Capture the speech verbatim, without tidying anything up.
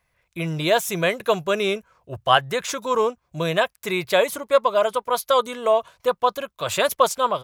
India cement कंपनीन उपाध्यक्ष करून म्हयन्याक त्रेचाळीस रुपया पगाराचो प्रस्ताव दिल्लो तें पत्र कशेंच पचना म्हाका.